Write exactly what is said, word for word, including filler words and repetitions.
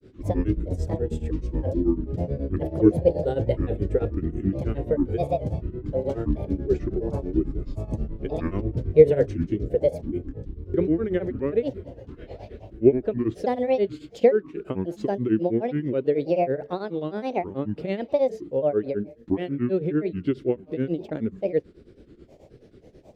Sorry, it's average true. And of course, we'd love to have you drop in anytime for a visit. I wish you were with us. And now, here's our teaching for this week. Good morning, everybody. Welcome to Sunridge Church on Sunday morning, whether you're online or on campus, or you're brand new here, you just walked in and trying to figure